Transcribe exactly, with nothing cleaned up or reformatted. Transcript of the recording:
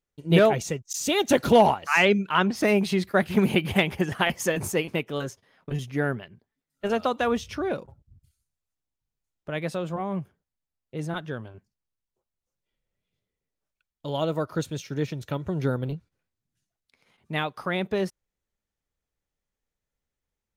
Nick, no. I said Santa Claus. I'm I'm saying she's correcting me again because I said Saint Nicholas was German because I thought that was true. But I guess I was wrong. It's not German. A lot of our Christmas traditions come from Germany. Now, Krampus